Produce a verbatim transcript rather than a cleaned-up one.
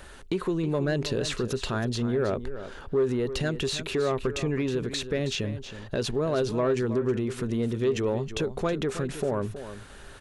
Equally momentous were the times in Europe, where the attempt to secure opportunities of expansion, as well as larger liberty for the individual, took quite different form.